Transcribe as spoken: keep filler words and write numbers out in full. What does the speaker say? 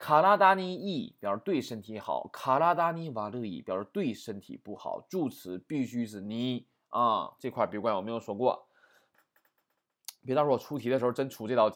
卡拉达尼いい表示对身体好，卡拉达尼悪い表示对身体不好，助词必须是你啊。这块别怪我没有说过，别到时候我出题的时候真出这道题。